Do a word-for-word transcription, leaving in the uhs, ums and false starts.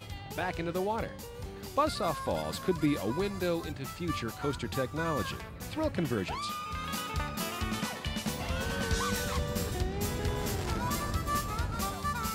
back into the water. Buzzsaw Falls could be a window into future coaster technology. Thrill convergence.